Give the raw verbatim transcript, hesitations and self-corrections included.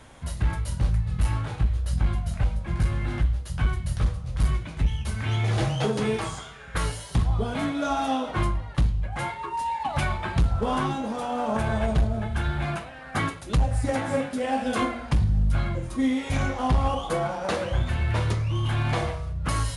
One love, one heart. Let's get together and feel alright.